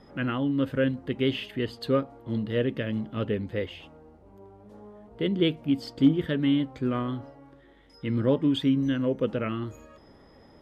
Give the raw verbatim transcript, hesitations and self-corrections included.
an allen Freunden Gäste fürs Zu- und Hergang an dem Fest. Dann legt ich das gleiche Mädchen an, im Rodhaus innen oben dran,